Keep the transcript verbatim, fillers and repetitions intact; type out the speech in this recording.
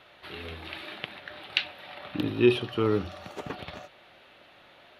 Здесь вот тоже